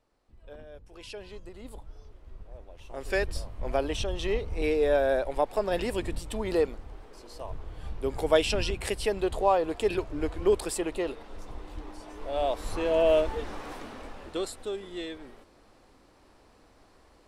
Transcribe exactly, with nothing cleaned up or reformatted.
euh, pour échanger des livres. En fait, on va l'échanger et euh, on va prendre un livre que Titou il aime. C'est ça. Donc on va échanger Chrétienne de Troyes et lequel l'autre c'est lequel? Alors c'est euh, Dostoïevski.